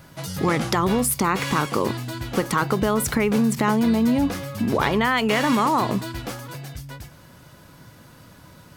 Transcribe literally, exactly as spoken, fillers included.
or a double stack taco. With Taco Bell's Cravings Value Menu, why not get them all?